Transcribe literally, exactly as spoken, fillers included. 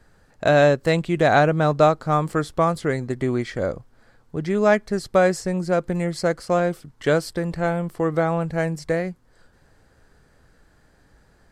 Uh, thank you to Adam L dot com for sponsoring The Dewey Show. Would you like to spice things up in your sex life just in time for Valentine's Day?